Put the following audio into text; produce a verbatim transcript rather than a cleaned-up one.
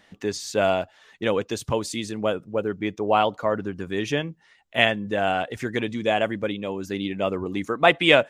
this, uh, you know, at this postseason, whether, whether it be at the wild card or the division. And uh, if you're going to do that, everybody knows they need another reliever. It might be a